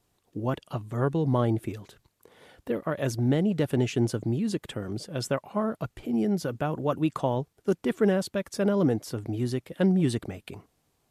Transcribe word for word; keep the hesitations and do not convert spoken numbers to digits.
What a verbal minefield. There are as many definitions of music terms as there are opinions about what we call the different aspects and elements of music and music making.